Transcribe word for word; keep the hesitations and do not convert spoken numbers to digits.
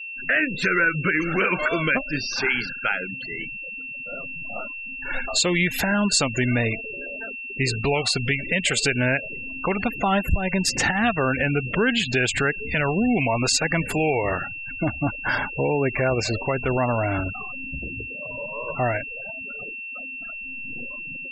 Enter and be welcome at the sea's bounty. So you found something, mate. These blokes would be interested in it. Go to the Five Flagons Tavern in the Bridge District in a room on the second floor. Holy cow, this is quite the runaround. All right.